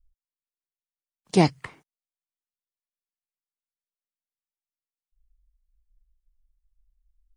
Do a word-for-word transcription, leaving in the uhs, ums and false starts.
Gegn.